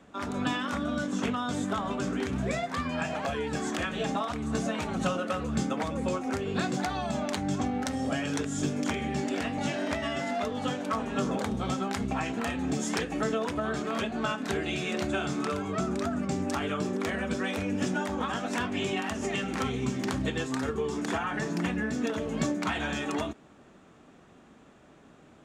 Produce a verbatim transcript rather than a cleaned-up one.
Now she must all agree. And the boys at Scania thought the same, so they built the one four three. Let's go! Well, listen to the engine as it goes out on the road. I'm heading straight for Dover with my thirty-eight ton load. I don't care if it rains or snow, I'm as happy as can be. In this turbocharged interview, I line one.